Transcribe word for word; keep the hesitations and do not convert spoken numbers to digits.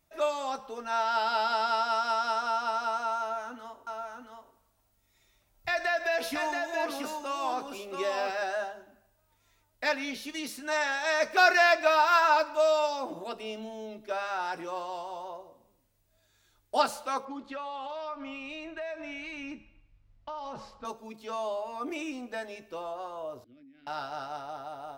Katonano edebesúroztak ingyen, el is visznek a regátba hadi munkárja. Azt a kutya mindenit, azt a kutya mindenit az anyám.